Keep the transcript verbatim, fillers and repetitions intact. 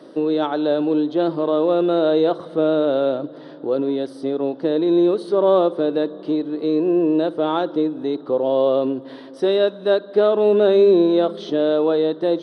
يعلم الجهر وما يخفى ونيسرك لليسرى فذكر إن نفعت الذكرى سيذكر من يخشى ويتجنبها